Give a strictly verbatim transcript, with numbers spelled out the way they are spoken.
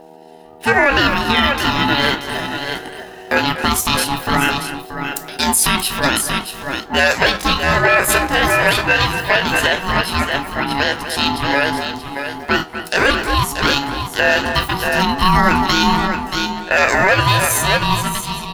How are you here, candidate? Are you PlayStation four? In search for it. Yeah, thank you. Well, sometimes everybody's friends have questions that for you have to change yours. But everybody's speaking, uh, different thing. Uh, one of these cities